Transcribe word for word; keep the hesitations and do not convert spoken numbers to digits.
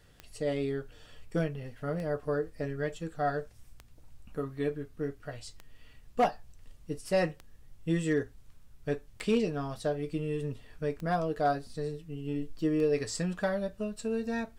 say you're going to from the airport and rent you a car for a good price. But it said use your like keys and all stuff. You can use like Matt got you give you like a SIM card I put something like that.